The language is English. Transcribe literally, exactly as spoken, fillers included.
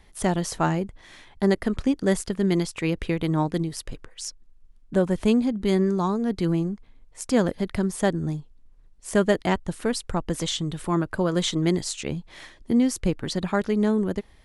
satisfied, and a complete list of the ministry appeared in all the newspapers. Though the thing had been long a-doing, still it had come suddenly, so that at the first proposition to form a coalition ministry, the newspapers had hardly known whether